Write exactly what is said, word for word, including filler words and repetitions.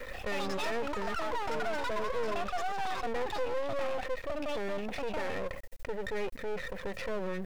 and thereafter, informed by ill, and after many years of concern, she died, to the great grief of her children.